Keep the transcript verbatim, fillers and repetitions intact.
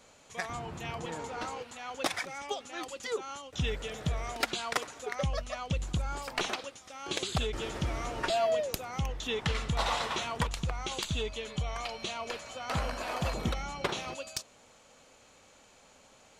Now it's out, now it's out, now it's out. Chicken out, now it's out, now it's out, now it's out. Chicken out, now it's out. Chicken out, now it's out. Chicken out, now it's out, now it's out, now it's